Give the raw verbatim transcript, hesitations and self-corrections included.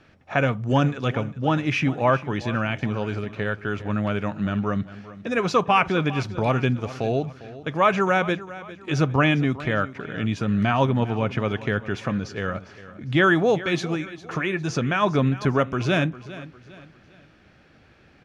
had a one like a one issue arc where he's interacting with all these other characters, wondering why they don't remember him, and then it was so popular they just brought it into the fold. Like Roger Rabbit is a brand new character, and he's an amalgam of a bunch of other characters from this era. Gary Wolf basically created this amalgam to represent